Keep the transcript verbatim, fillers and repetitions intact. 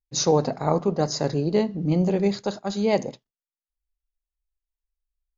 De soarte auto dat se ride minder wichtich as earder.